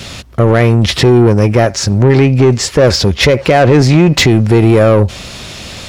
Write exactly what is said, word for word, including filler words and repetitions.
arranged too, and they got some really good stuff. So check out his YouTube video.